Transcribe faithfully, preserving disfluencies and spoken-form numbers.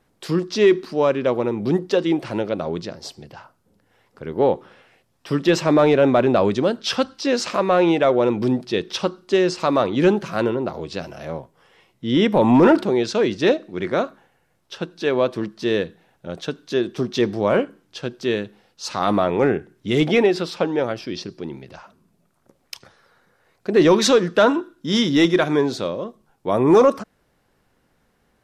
둘째 부활이라고 하는 문자적인 단어가 나오지 않습니다. 그리고 둘째 사망이라는 말이 나오지만 첫째 사망이라고 하는 문제, 첫째 사망 이런 단어는 나오지 않아요. 이 본문을 통해서 이제 우리가 첫째와 둘째, 첫째, 둘째 부활, 첫째 사망을 예견해서 설명할 수 있을 뿐입니다. 근데 여기서 일단 이 얘기를 하면서 왕노릇